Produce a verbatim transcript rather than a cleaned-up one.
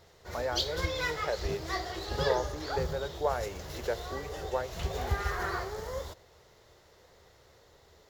Mae angen iddyn nhw hefyd profi lefel y gwaed gyda phwynt gwaith y dydd.